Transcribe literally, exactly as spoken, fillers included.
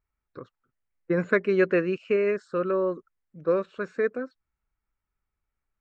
Dos. Piensa que yo te dije solo dos recetas.